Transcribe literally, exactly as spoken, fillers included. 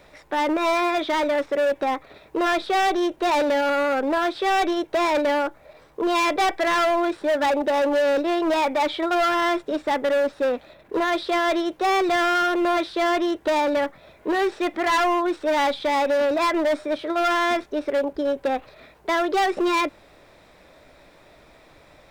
Spane žalios rūtė, nuo šio rytelio, nuo šio rytelio. Nebeprausi vandenėlį, nebešluostys abrusi. Nuo šio rytelio, nuo šio rytelio. Nusiprausi ašarėlėm, nusišluostys runkytė. Daugiaus ne...